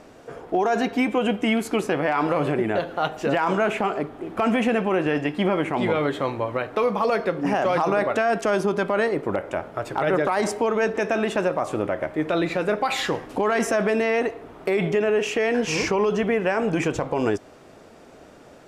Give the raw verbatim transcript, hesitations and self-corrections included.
ওরা যে কি প্রযুক্তি ইউজ করছে ভাই আমরাও জানি না, যে আমরা কনফিউশনে পড়ে যাই যে কিভাবে সম্ভব কিভাবে সম্ভব রাইট। তবে ভালো একটা চয়েস ভালো একটা চয়েস হতে পারে এই প্রোডাক্টটা। আচ্ছা, প্রাইস পড়বে তেতাল্লিশ হাজার পাঁচশো টাকা। তেতাল্লিশ হাজার পাঁচশো। কোর আই সেভেন এর এইট জেনারেশন ষোলো জিবি র্যাম দুইশো ছাপ্পান্ন